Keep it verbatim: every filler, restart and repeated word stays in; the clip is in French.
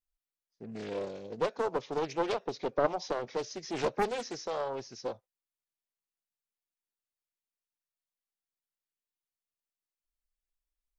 Mais euh, d'accord, bah faudrait que je le regarde parce qu'apparemment c'est un classique, c'est japonais, c'est ça, hein, oui, c'est ça.